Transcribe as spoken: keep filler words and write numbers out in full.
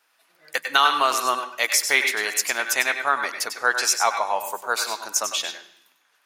Non-Muslim expatriates can obtain a permit to purchase alcohol for personal consumption.